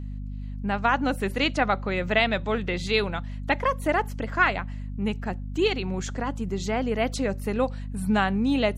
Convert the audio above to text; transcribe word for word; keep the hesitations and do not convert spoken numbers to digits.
Navadno se srečava, ko je vreme bolj deževno. Takrat se rad sprehaja. Nekateri mu v škrati deželi rečejo celo znanilec